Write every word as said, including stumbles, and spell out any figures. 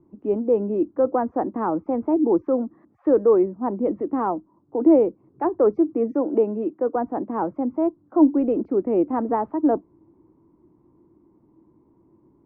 Ý kiến đề nghị cơ quan soạn thảo xem xét bổ sung, sửa đổi, hoàn thiện dự thảo. Cụ thể, các tổ chức tín dụng đề nghị cơ quan soạn thảo xem xét không quy định chủ thể tham gia xác lập.